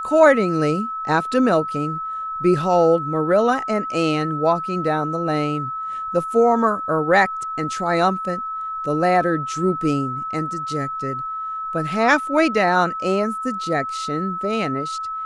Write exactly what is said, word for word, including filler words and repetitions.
Accordingly, after milking, behold Marilla and Anne walking down the lane, the former erect and triumphant, the latter drooping and dejected. But halfway down, Anne's dejection vanished,